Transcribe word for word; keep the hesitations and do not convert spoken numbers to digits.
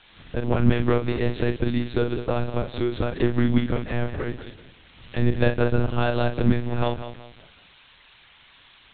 that one man wrote the essay for the service about suicide every week on air breaks. And if that doesn't highlight the mental health